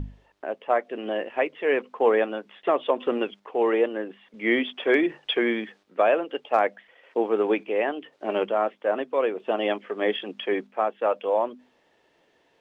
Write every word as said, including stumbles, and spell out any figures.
attacked in the Heights area of Korea, and it's not something that Korean is used to, two violent attacks over the weekend, and I'd asked anybody with any information to pass that on.